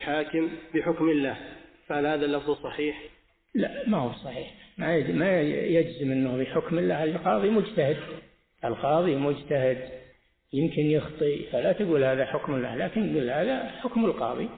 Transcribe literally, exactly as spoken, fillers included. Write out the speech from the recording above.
حاكم بحكم الله، فهل هذا اللفظ صحيح؟ لا، ما هو صحيح، ما يجزم أنه بحكم الله. القاضي مجتهد، القاضي مجتهد يمكن يخطئ، فلا تقول هذا حكم الله، لكن قل هذا حكم القاضي.